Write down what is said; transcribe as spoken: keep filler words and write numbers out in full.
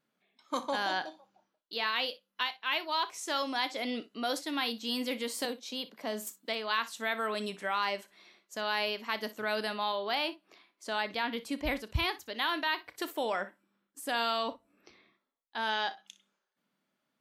Uh, yeah, I, I, I walk so much, and most of my jeans are just so cheap because they last forever when you drive. So I've had to throw them all away. So I'm down to two pairs of pants, but now I'm back to four. So, uh,